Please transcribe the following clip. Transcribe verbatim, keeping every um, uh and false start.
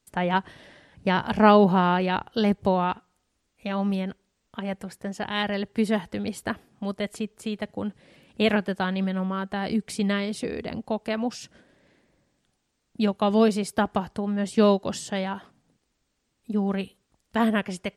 ja, ja rauhaa ja lepoa ja omien ajatustensa äärelle pysähtymistä. Mutta sitten siitä, kun erotetaan nimenomaan tämä yksinäisyyden kokemus, joka voi siis tapahtua myös joukossa ja juuri vähän aikaa sitten